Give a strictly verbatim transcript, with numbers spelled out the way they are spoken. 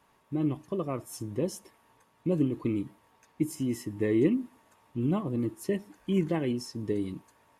Ma neqqel ɣer tseddast, ma d nekkni i tt-yesseddayen neɣ d nettat i d aɣ-yesseddayen.